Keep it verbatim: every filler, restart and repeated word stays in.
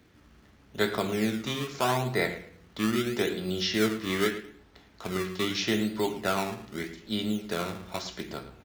The community found that during the initial period, communication broke down within the hospital.